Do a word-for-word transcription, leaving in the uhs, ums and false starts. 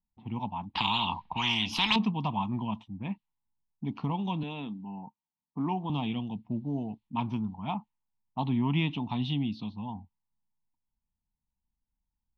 재료가 많다. 거의 샐러드보다 많은 것 같은데? 근데 그런 거는 뭐 블로그나 이런 거 보고 만드는 거야? 나도 요리에 좀 관심이 있어서.